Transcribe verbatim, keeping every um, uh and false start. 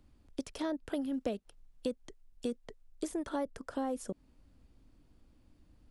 It can't bring him back. It, it isn't right to cry so.